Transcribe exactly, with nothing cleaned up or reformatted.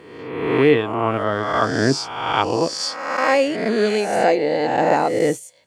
with one of our partners. I'm really excited about this.